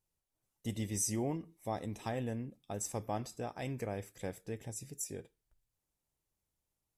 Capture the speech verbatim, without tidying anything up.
Die Division war in Teilen als Verband der Eingreifkräfte klassifiziert.